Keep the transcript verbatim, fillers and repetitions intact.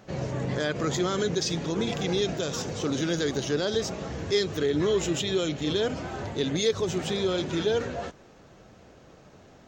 Aproximadamente cinco mil quinientas soluciones habitacionales entre el nuevo subsidio de alquiler, el viejo subsidio de alquiler